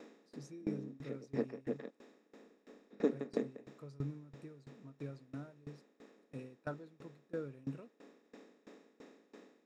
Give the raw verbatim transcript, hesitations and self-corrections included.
suicidios, pero sí, pero sí, cosas muy motivos, motivacionales, eh, tal vez un poquito de brain rot,